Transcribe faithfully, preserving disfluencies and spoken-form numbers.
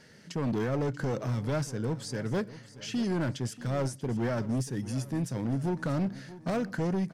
Ce o îndoială că avea să le observe și în acest caz trebuia admisă existența unui vulcan, al cărui